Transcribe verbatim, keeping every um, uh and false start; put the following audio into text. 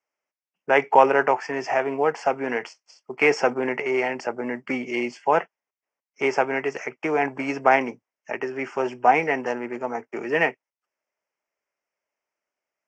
Like cholera toxin is having what? Subunits. Okay, subunit A and subunit B. A is for, A subunit is active and B is binding. That is, we first bind and then we become active, isn't it?